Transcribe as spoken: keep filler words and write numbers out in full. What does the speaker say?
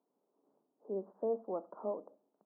His face was cold.